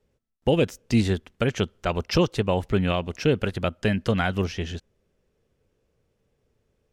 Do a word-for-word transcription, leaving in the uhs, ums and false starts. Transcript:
Povedz ty, že prečo, alebo čo teba ovplyvňuje, alebo čo je pre teba tento najdôležitejšie?